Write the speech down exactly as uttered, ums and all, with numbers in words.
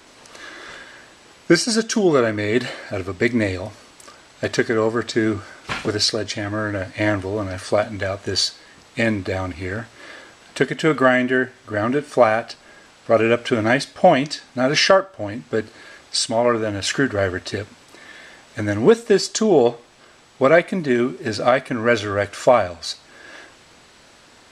This is a tool that I made out of a big nail. I took it over to with a sledgehammer and an anvil, and I flattened out this end down here. I took it to a grinder, ground it flat, brought it up to a nice point, not a sharp point, but smaller than a screwdriver tip. And then with this tool, what I can do is I can resurrect files.